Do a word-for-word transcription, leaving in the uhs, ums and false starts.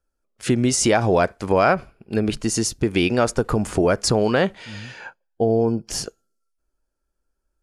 für mich sehr hart war, nämlich dieses Bewegen aus der Komfortzone. Mhm. Und